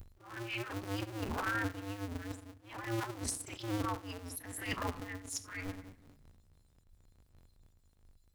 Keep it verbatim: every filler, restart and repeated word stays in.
I believe you are used, and I love the sticky volumes as they open in spring.